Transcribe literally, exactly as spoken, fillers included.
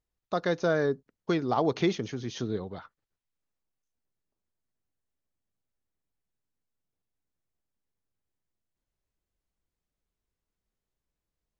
大概在会拿 vacation 出去出游吧。